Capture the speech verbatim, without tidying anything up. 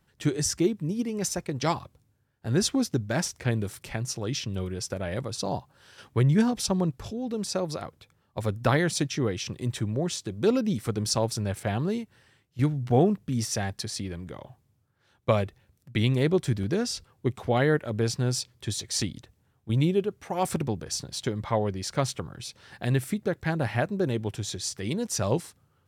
to escape needing a second job. And this was the best kind of cancellation notice that I ever saw. When you help someone pull themselves out of a dire situation into more stability for themselves and their family, you won't be sad to see them go. But being able to do this required a business to succeed. We needed a profitable business to empower these customers. And if Feedback Panda hadn't been able to sustain itself,